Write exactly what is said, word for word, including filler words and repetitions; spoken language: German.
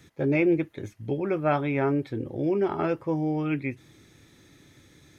Daneben gibt es Bowle-Varianten ohne Alkohol, die